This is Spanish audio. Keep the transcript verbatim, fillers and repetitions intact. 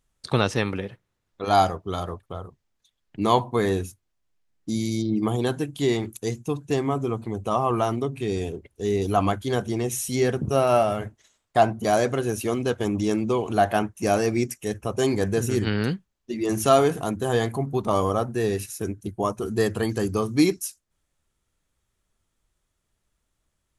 con Assembler. Claro, claro, claro. No, pues, y imagínate que estos temas de los que me estabas hablando, que eh, la máquina tiene cierta cantidad de precisión dependiendo la cantidad de bits que ésta tenga. Es decir, Ujú. si bien sabes, antes habían computadoras de sesenta y cuatro de treinta y dos bits